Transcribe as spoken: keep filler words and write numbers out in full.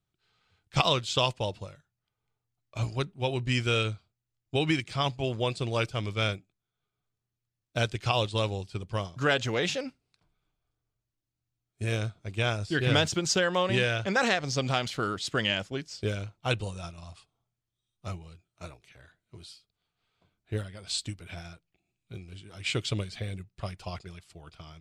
college softball player. Uh, what what would be the what would be the comparable once in a lifetime event at the college level to the prom? Graduation? Yeah, I guess. Your yeah. commencement ceremony? Yeah. And that happens sometimes for spring athletes. Yeah, I'd blow that off. I would. I don't care. It was, here, I got a stupid hat. And I shook somebody's hand who probably talked to me like four times.